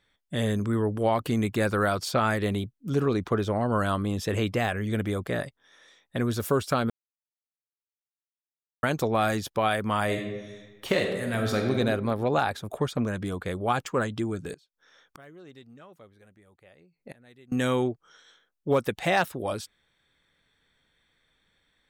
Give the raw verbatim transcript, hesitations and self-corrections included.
and we were walking together outside, and he literally put his arm around me and said, "Hey, Dad, are you going to be okay?" And it was the first time parentalized by my kid. And I was like looking at him, like, relax. Of course I'm going to be okay. Watch what I do with this. But I really didn't know if I was going to be okay. And I didn't know what the path was.